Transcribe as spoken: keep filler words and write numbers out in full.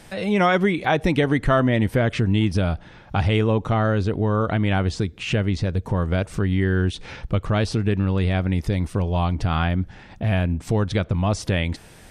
You know, every I think every car manufacturer needs a, a halo car, as it were. I mean, obviously, Chevy's had the Corvette for years, but Chrysler didn't really have anything for a long time, and Ford's got the Mustangs.